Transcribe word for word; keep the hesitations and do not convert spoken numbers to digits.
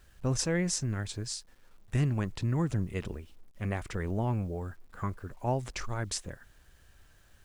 Belisarius and Narses then went to northern Italy, and after a long war, conquered all the tribes there.